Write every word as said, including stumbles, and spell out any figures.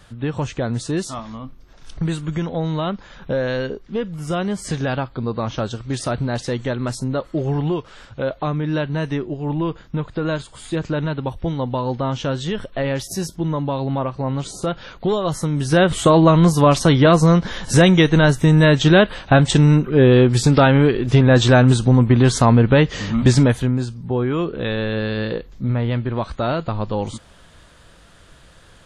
Xoş gəlmişsiniz. Sağ olun. Biz bugün onunla e, web dizaynin sirləri haqqında danışacağıq. Bir saytın ərsəyə gəlməsində uğurlu e, amillər nədir, uğurlu nöqtələr, xüsusiyyətlər nədir? Bax, bununla bağlı danışacağıq. Əgər siz bununla bağlı maraqlanırsınızsa, qulaq asın bizə. Suallarınız varsa yazın, zəng edin əziz dinləyicilər. Həmçinin e, bizim daimi dinləyicilərimiz bunu bilir, Samir bəy. Hı -hı. Bizim efirimiz boyu e, müəyyən bir vaxtda, daha doğrusu